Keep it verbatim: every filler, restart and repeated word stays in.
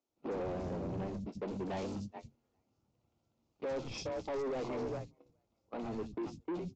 yung nineteen seventy-nine. So, so, so we got one hundred fifty.